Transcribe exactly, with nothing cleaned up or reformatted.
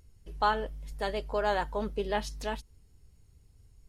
La nave principal está decorada con pilastras